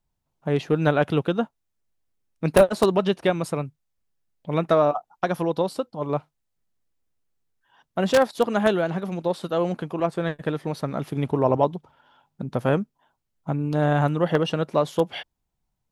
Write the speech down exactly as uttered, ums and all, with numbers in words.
هيشوي لنا الاكل وكده. انت اصلا البادجت كام مثلا؟ ولا انت حاجه في المتوسط ولا؟ انا شايف سخنه حلو يعني، حاجه في المتوسط قوي، ممكن كل واحد فينا يكلف له مثلا ألف جنيه كله على بعضه. انت فاهم. هن... هنروح يا باشا، نطلع الصبح.